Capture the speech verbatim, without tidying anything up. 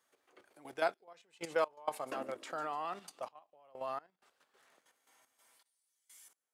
And with that washing machine valve off, I'm now going to turn on the hot water line.